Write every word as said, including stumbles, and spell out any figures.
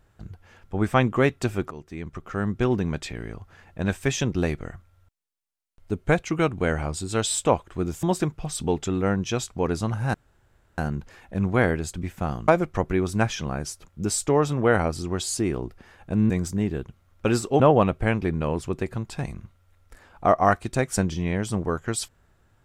but we find great difficulty in procuring building material and efficient labor. The Petrograd warehouses are stocked with it's almost impossible to learn just what is on hand and where it is to be found. Private property was nationalized, the stores and warehouses were sealed, and things needed, but is no one apparently knows what they contain. Our architects, engineers, and workers